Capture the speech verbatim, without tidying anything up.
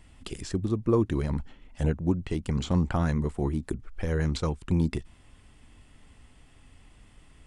in case it was a blow to him, and it would take him some time before he could prepare himself to meet it.